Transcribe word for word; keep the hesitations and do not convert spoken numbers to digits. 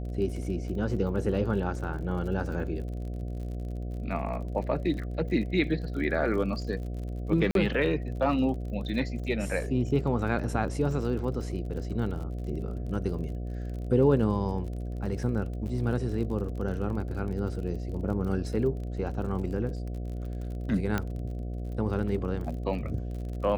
Sí, sí, sí. Si no, si te compras el iPhone, le vas a, no, no le vas a sacar filo. No, o fácil, fácil, sí, empieza a subir algo, no sé. Porque sí, mis redes están uh, como si no existieran redes. Sí, sí, es como sacar, o sea, si vas a subir fotos, sí, pero si no, no, no te conviene. Pero bueno, Alexander, muchísimas gracias ahí por, por ayudarme a despejar mis dudas sobre si compramos o no el celu, si gastaron o no mil dólares. Así que nada, estamos hablando ahí por D M. Compra.